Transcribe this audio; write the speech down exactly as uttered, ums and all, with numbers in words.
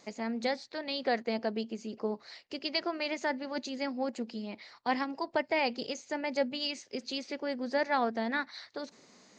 ऐसे हम जज तो नहीं करते हैं कभी किसी को, क्योंकि देखो मेरे साथ भी वो चीज़ें हो चुकी हैं और हमको पता है कि इस समय जब भी इस इस चीज़ से कोई गुज़र रहा होता है ना, तो उस